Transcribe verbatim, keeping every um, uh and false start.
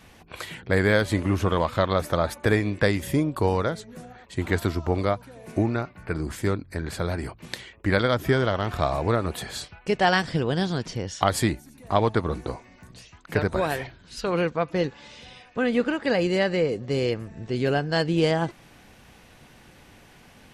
La idea es incluso rebajarla hasta las treinta y cinco horas, sin que esto suponga una reducción en el salario. Pilar García de La Granja, buenas noches. ¿Qué tal, Ángel? Buenas noches. Así, a bote pronto. ¿Qué Tal te parece? Cual, sobre el papel. Bueno, yo creo que la idea de, de, de Yolanda Díaz